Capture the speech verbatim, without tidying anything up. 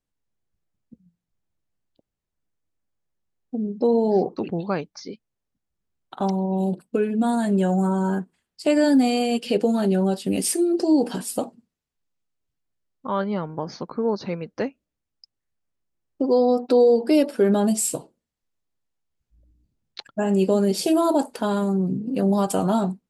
그럼 또, 또 뭐가 있지? 어, 볼만한 영화, 최근에 개봉한 영화 중에 승부 봤어? 아니, 안 봤어. 그거 재밌대? 그것도 꽤 볼만했어. 난 이거는 실화 바탕 영화잖아.